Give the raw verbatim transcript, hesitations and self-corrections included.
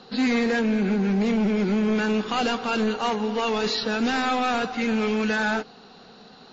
تنزيلا ممن خلق الأرض والسماوات العلى